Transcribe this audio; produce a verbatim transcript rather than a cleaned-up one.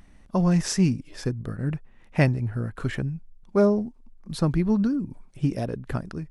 "Oh, I see," said Bernard, handing her a cushion. "Well, some people do," he added kindly.